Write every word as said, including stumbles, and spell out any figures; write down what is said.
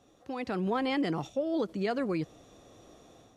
point on one end and a hole at the other where you